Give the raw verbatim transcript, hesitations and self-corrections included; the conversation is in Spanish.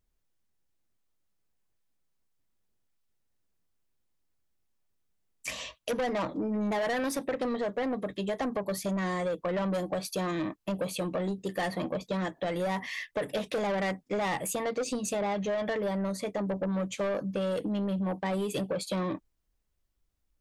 Eh, bueno, mm, la verdad no sé por qué me sorprendo, porque yo tampoco sé nada de Colombia en cuestión, en cuestión políticas o en cuestión actualidad, porque es que la verdad, la, siéndote sincera, yo en realidad no sé tampoco mucho de mi mismo país en cuestión